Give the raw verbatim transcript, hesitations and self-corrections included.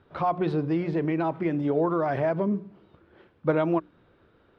copies of these. They may not be in the order I have them, but I'm going to